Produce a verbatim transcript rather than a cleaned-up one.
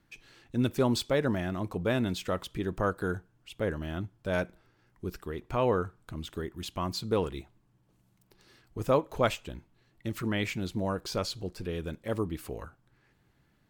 In the film Spider-Man, Uncle Ben instructs Peter Parker, Spider-Man, that with great power comes great responsibility. Without question, information is more accessible today than ever before.